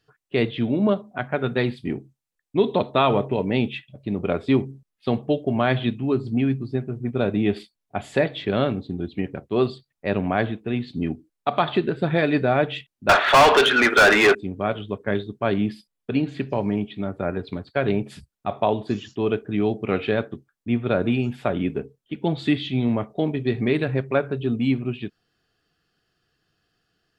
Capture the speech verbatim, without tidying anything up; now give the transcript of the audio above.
que é de uma a cada dez mil. No total, atualmente, aqui no Brasil, são pouco mais de duas mil e duzentas livrarias. Há sete anos, em dois mil e quatorze, eram mais de três mil. A partir dessa realidade, da falta de livrarias em vários locais do país, principalmente nas áreas mais carentes, a Paulus Editora criou o projeto Livraria em Saída, que consiste em uma Kombi vermelha repleta de livros de